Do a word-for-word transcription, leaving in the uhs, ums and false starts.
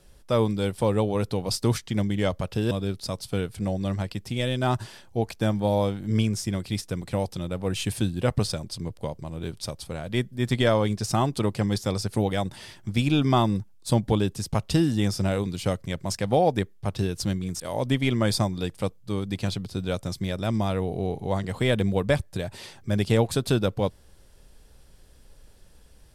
under förra året då var störst inom Miljöpartiet, hade utsatts för, för någon av de här kriterierna, och den var minst inom Kristdemokraterna, där var det tjugofyra procent som uppgav att man hade utsatts för det här. Det, det tycker jag var intressant, och då kan man ju ställa sig frågan, vill man som politiskt parti i en sån här undersökning att man ska vara det partiet som är minst? Ja, det vill man ju sannolikt, för att då, det kanske betyder att ens medlemmar och, och, och engagerade mår bättre. Men det kan ju också tyda på att